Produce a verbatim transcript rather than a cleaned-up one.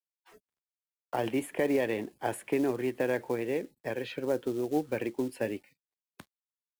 Aldizkariaren azken orrietarako ere erreserbatu dugu berrikuntzarik.